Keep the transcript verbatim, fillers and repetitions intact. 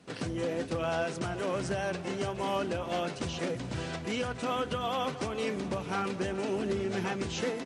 یه تو از من و زردی و مال آتیشه، بیا تا دعا کنیم با هم بمونیم همیشه.